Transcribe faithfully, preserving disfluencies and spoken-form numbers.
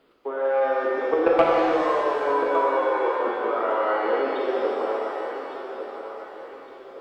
Pues después del partido,